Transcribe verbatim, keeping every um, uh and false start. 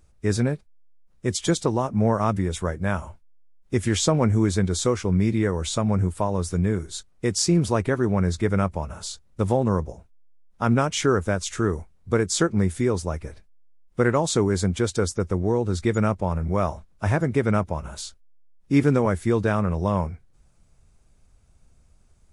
Isn't it? It's just a lot more obvious right now. If you're someone who is into social media or someone who follows the news, it seems like everyone has given up on us, the vulnerable. I'm not sure if that's true, but it certainly feels like it. But it also isn't just us that the world has given up on, and well, I haven't given up on us. Even though I feel down and alone,